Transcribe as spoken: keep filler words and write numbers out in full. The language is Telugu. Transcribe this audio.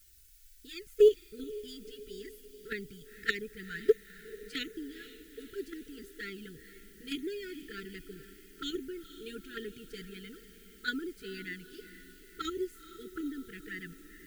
ఎన్సీఓఈజీపీఎస్ వంటి కార్యక్రమాలు జాతీయ, ఉపజాతీయ స్థాయిలో నిర్ణయాధికారులకు కార్బన్ న్యూట్రాలిటీ చర్యలను అమలు చేయడానికి పారిస్ ఒప్పందం ప్రకారం